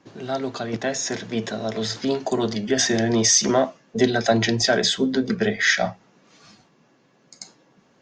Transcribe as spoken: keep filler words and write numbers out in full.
La località è servita dallo svincolo di via Serenissima della tangenziale sud di Brescia.